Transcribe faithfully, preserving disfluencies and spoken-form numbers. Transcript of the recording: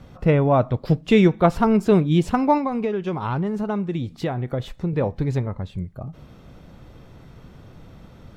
사태와 또 국제유가 상승 이 상관관계를 좀 아는 사람들이 있지 않을까 싶은데 어떻게 생각하십니까?